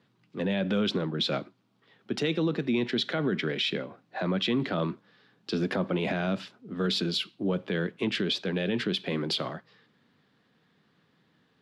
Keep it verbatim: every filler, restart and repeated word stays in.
and add those numbers up. But take a look at the interest coverage ratio. How much income does the company have versus what their interest, their net interest payments are?